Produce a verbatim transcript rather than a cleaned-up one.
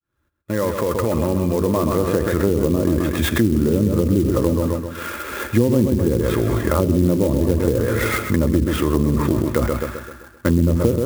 När jag fört honom och de andra sex rövarna ut till Skulön för att lura dem. Jag var inte beredd så. Jag hade mina vanliga kläder, mina byxor och min skjorta. Men mina fötter